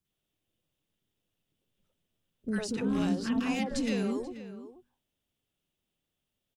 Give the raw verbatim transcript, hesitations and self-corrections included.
First it was, I had two.